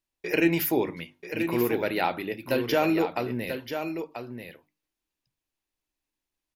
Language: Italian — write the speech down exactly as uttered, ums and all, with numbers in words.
Reniformi, di colore variabile, dal giallo al nero.